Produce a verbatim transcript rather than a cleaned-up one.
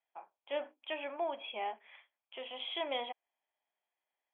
这就是目前就是市面上